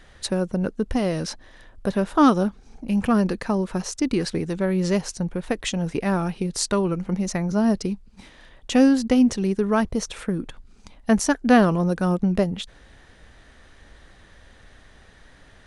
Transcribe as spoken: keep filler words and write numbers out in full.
her than at the pears, but her father, inclined to cull fastidiously the very zest and perfection of the hour he had stolen from his anxiety, chose daintily the ripest fruit, and sat down on the garden bench.